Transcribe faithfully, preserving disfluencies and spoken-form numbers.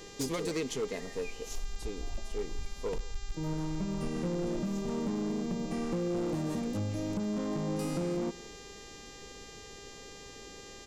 Just go to the intro again. Okay, okay. Two, three, four.